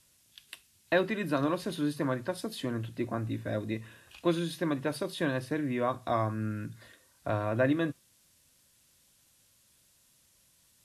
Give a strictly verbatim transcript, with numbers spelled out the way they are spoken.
e utilizzando lo stesso sistema di tassazione in tutti quanti i feudi. Questo sistema di tassazione serviva a, a, ad alimentare